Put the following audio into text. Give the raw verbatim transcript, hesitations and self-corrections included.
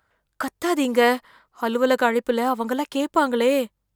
கத்தாதீங்க, அலுவலக அழைப்புல அவங்கலாம் கேப்பாங்களே.